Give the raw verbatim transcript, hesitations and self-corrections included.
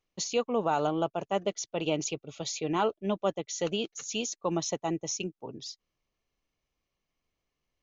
En puntuació global en l'apartat d'experiència professional no pot excedir sis coma setanta-cinc punts.